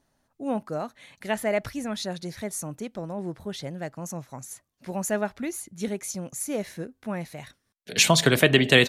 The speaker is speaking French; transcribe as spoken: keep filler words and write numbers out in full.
Ou encore grâce à la prise en charge des frais de santé pendant vos prochaines vacances en France. Pour en savoir plus, direction c f e point f r. Je pense que le fait d'habiter à l'étranger